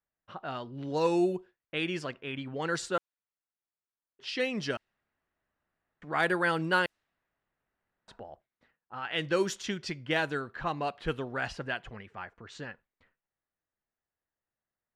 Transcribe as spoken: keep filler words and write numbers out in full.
uh, low eighties, like eighty-one or so. Changeup, right around nine. Ball. Uh, and those two together come up to the rest of that twenty-five percent.